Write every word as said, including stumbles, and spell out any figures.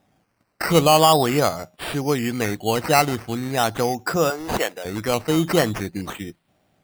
克拉拉维尔是位于美国加利福尼亚州克恩县的一个非建制地区。